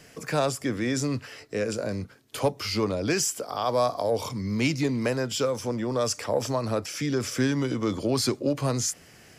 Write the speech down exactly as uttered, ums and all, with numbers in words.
Podcast gewesen. Er ist ein Top-Journalist, aber auch Medienmanager von Jonas Kaufmann, hat viele Filme über große Opern